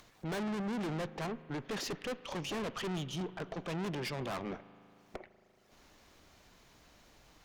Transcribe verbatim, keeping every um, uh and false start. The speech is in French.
Malmené le matin, le perceptote revient l'après-midi accompagné de gendarmes.